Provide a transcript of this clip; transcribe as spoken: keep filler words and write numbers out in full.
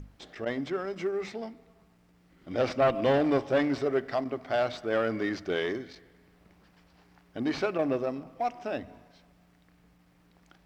stranger in Jerusalem, and hast not known the things that are come to pass there in these days? And he said unto them, What things?